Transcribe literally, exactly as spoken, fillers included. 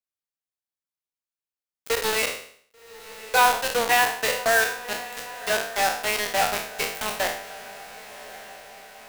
Got a little half bit first, just half later that we get something.